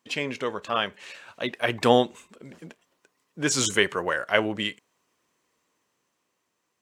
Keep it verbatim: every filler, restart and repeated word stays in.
changed over time. I, I don't, this is vaporware. I will be